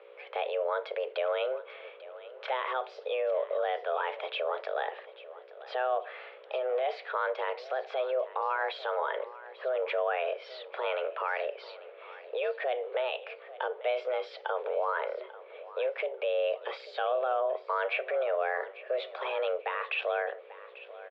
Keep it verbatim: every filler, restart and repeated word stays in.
that you want to be doing, that helps you live the life that you want to live. So in this context, let's say you are someone who enjoys planning parties. You could make a business of one. You could be a solo entrepreneur who's planning bachelor